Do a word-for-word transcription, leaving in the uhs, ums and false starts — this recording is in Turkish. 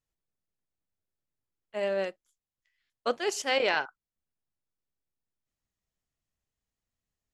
Evet. O da şey ya.